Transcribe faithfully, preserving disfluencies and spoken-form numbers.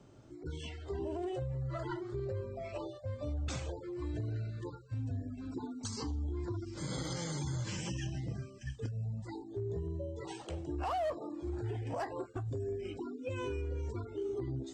Oh! Yay!